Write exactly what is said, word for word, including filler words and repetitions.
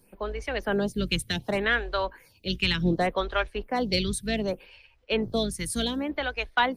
condición, eso no es lo que está frenando el que la Junta de Control Fiscal dé luz verde. Entonces, solamente lo que falta